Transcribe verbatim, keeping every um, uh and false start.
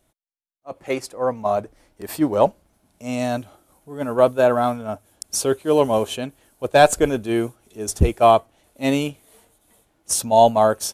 a paste or a mud, if you will. And we're going to rub that around in a circular motion. What that's going to do is take off any small marks